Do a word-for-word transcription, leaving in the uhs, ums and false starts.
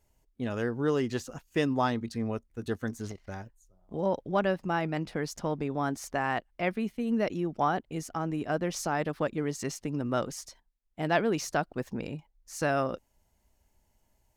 you know, they're really just a thin line between what the differences of that. So. Well, one of my mentors told me once that everything that you want is on the other side of what you're resisting the most. And that really stuck with me. So